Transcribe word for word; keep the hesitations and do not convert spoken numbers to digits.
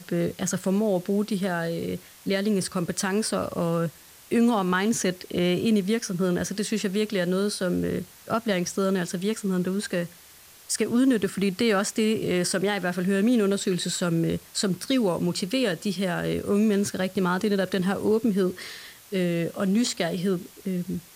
øh, altså formår at bruge de her øh, lærlinges kompetencer og yngre mindset øh, ind i virksomheden. Altså det synes jeg virkelig er noget, som øh, oplæringsstederne, altså virksomheden derude, skal, skal udnytte, fordi det er også det, øh, som jeg i hvert fald hører i min undersøgelse, som, øh, som driver og motiverer de her øh, unge mennesker rigtig meget. Det er netop den her åbenhed øh, og nysgerrighed. Øh,